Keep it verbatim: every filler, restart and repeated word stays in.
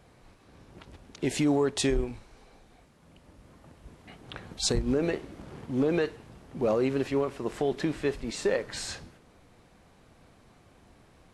if you were to say limit, limit, well, even if you went for the full two fifty-six,